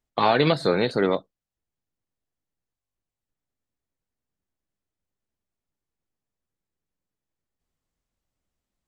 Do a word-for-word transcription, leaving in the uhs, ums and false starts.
あ、ありますよね、それは。